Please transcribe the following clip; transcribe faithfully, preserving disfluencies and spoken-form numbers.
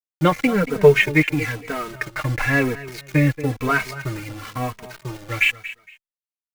Nothing that the Bolsheviki had done could compare with this fearful blasphemy in the heart of Russia.